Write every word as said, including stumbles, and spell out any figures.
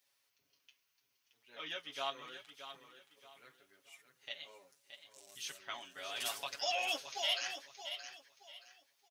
Oh, you have you got me. You have you got me. Hey, hey, you should prone, bro. I got fucking. Oh fuck! Oh fuck!